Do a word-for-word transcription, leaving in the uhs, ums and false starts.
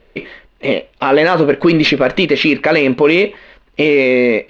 eh, ha allenato per quindici partite circa l'Empoli e